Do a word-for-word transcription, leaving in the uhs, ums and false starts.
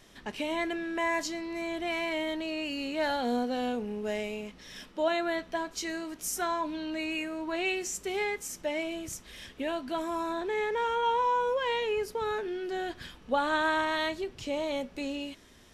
I can't imagine it any other way. Boy, without you it's only wasted space. You're gone and I'll always wonder why you can't be